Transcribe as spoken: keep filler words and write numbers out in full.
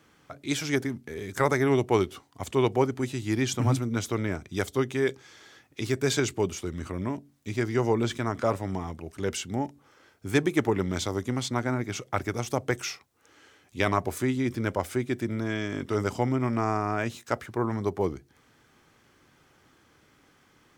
Ίσως γιατί ε, κράταγε λίγο το πόδι του. Αυτό το πόδι που είχε γυρίσει στο mm-hmm. μάτς με την Εστονία. Γι' αυτό και είχε τέσσερις πόντους στο ημίχρονο. Είχε δύο βολές και ένα κάρφωμα από κλέψιμο. Δεν μπήκε πολύ μέσα. Δοκίμασε να κάνει αρκετά σούτ απ' έξω. Για να αποφύγει την επαφή και την, το ενδεχόμενο να έχει κάποιο πρόβλημα με το πόδι.